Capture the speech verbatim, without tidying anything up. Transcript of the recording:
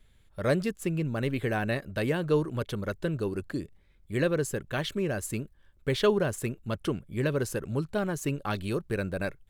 ரஞ்சித் சிங்கின் மனைவிகளான தயா கவுர் மற்றும் ரத்தன் கவுருக்கு இளவரசர் காஷ்மீரா சிங், பெஷௌரா சிங் மற்றும் இளவரசர் முல்தானா சிங் ஆகியோர் பிறந்தனர்.